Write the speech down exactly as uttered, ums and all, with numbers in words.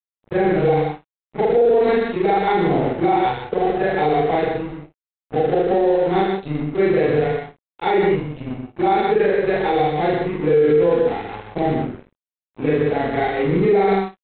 la kɔkɔkɔ na tsi la anɔ la atɔ ɖe alafa dzi kɔkɔkɔ na tsi kple ɖeɖe ayi dzi la ɖe ɖe alafa dzi le dɔ ta akɔme le daga enyi la